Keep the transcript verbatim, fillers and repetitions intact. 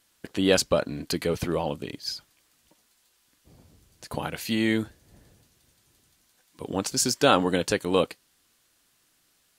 Click the yes button to go through all of these. It's quite a few. But once this is done, we're going to take a look